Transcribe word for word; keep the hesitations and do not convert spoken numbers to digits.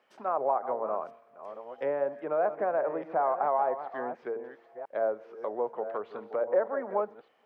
not a lot going on. And, you know, that's kind of at least how, how I experience it as a local person. But every once